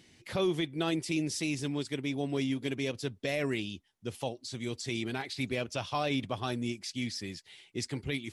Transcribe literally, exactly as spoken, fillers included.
COVID nineteen season was going to be one where you were going to be able to bury the faults of your team and actually be able to hide behind the excuses is completely